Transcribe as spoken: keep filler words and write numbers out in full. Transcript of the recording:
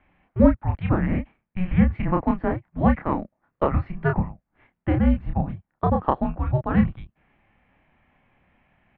মই প্ৰতিবাৰে এলিয়েন চিনেমাখন চাই ভয় খাওঁ আৰু চিন্তা কৰোঁ তেনে জীৱই আমাক শাসন কৰিব পাৰে নেকি?